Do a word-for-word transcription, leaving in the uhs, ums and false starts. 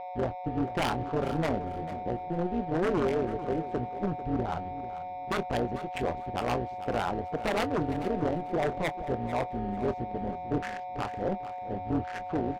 le attività, i fornelli di qualcuno di voi e le tradizioni culturali del paese che ci ospita, l'Australia. Sto parlando degli ingredienti autoctoni noti in inglese come bush tucker, bush food,